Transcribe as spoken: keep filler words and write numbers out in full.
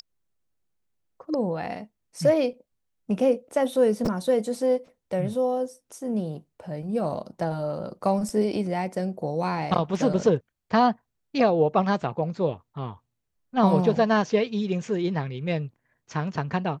酷哎，所以你可以再说一次嘛？所以就是等于嗯，说是你朋友的公司一直在争国外哦，不是不的，是，他要我帮他找工作啊、哦，那我就在哦，那些一零四银行里面常常看到